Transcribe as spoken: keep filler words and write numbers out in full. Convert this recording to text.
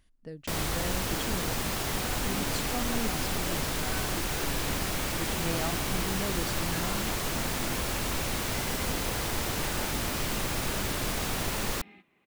though John Doe, the children, needed strongly disposition, which may often be noticed in men.